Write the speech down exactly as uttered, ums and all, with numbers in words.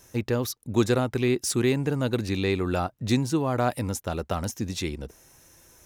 Light house ഗുജറാത്തിലെ സുരേന്ദ്രനഗർ ജില്ലയിലുള്ള ജിൻത്സുവാഡ എന്ന സ്ഥലത്താണ് സ്ഥിതി ചെയ്യുന്നത്.